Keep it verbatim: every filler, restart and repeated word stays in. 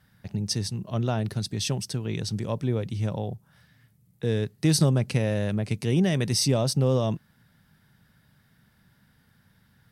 til sådan online konspirationsteorier, som vi oplever i de her år. Øh, det er sådan noget, man kan, man kan grine af, men det siger også noget om,